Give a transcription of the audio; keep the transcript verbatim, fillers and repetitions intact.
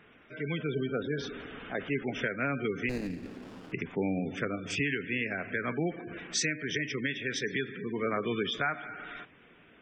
Que muitas, muitas vezes, aqui com o Fernando, eu vim, e com o Fernando Filho, eu vim a Pernambuco, sempre gentilmente recebido pelo governador do estado.